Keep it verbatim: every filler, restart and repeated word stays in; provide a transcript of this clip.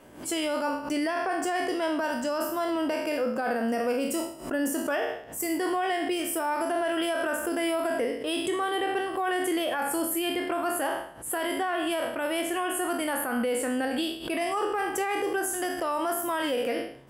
യോഗം ജില്ലാ പഞ്ചായത്ത് മെമ്പർ ജോസ്മോൻ മുണ്ടക്കൽ ഉദ്ഘാടനം നിർവഹിച്ചു. പ്രിൻസിപ്പൽ സിന്ധുമോൾ എം പി സ്വാഗതമരുളിയ പ്രസ്തുത യോഗത്തിൽ ഏറ്റുമാനൂരപ്പൻ കോളേജിലെ അസോസിയേറ്റ് പ്രൊഫസർ സരിത അയ്യർ പ്രവേശനോത്സവ ദിന സന്ദേശം നൽകി. Kidangoor panchayat president Thomas Maliyekkal,